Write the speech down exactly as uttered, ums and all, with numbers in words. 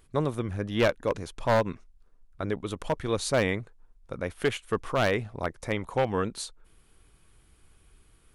None of them had yet got his pardon, and it was a popular saying that they fished for prey like tame cormorants,